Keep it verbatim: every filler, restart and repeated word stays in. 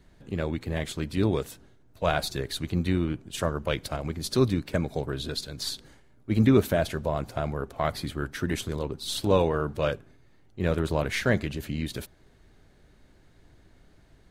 You know, we can actually deal with plastics. We can do stronger bite time. We can still do chemical resistance. We can do a faster bond time where epoxies were traditionally a little bit slower, but, you know, there was a lot of shrinkage if you used a